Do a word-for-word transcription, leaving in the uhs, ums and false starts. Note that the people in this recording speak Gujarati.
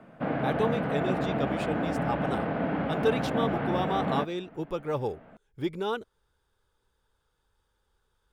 એટોમિક એનર્જી કમિશનની સ્થાપના, અંતરિક્ષમાં મૂકવામાં આવેલ ઉપગ્રહો, વિજ્ઞાન